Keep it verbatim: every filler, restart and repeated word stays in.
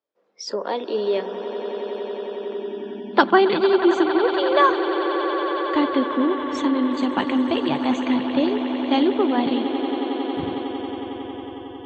Soal Ilya. Tak payah nak jadi disembunyilah, kataku sambil mencapakkan beg di atas katil lalu berbaring.